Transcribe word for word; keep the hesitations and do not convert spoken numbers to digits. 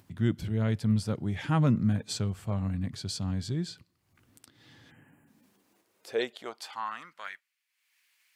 Group three items that we haven't met so far in exercises. Take your time by